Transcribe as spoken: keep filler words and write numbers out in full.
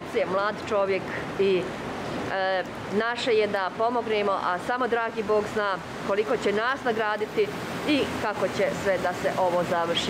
Je mlad čovjek i e, naše je da pomognemo, a samo dragi Bog zna koliko će nas nagraditi i kako će sve da se ovo završi.